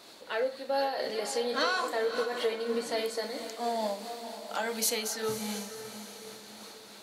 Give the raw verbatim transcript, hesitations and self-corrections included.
আৰু কিবা লেসন আৰু কিবা ট্ৰেইনিং বিচাৰিছানে? অ আৰু বিচাৰিছো